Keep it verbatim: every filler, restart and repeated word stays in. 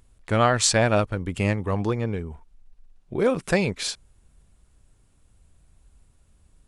Gunnar sat up and began grumbling anew. "Well, thanks.